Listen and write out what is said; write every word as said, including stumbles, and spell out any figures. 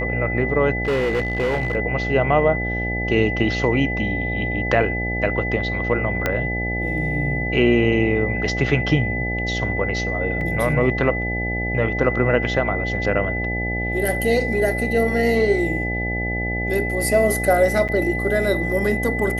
en los libros este, de este hombre, ¿cómo se llamaba? Que, que hizo It y, y, y tal, tal cuestión, se me fue el nombre, ¿eh? Eh, Stephen King, son buenísimas. No, no, he visto la, no he visto la primera que sea mala, sinceramente. Mira que, mira que yo me, me puse a buscar esa película en algún momento porque